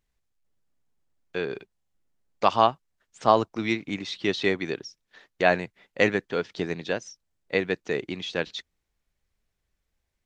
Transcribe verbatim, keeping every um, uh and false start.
e, daha sağlıklı bir ilişki yaşayabiliriz. Yani elbette öfkeleneceğiz. Elbette inişler